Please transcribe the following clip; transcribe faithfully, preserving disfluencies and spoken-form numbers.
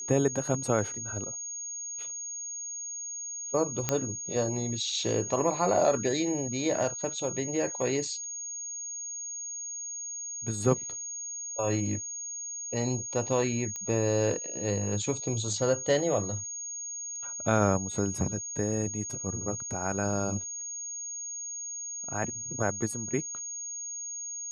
التالت ده خمسة وعشرين حلقة. برضه حلو يعني، مش طالما الحلقة أربعين دقيقة خمسة وأربعين دقيقة كويس. بالظبط. طيب انت طيب آه، آه، شفت مسلسلات تاني ولا؟ آه مسلسلات تاني اتفرجت على، عارف، مع بريزن بريك.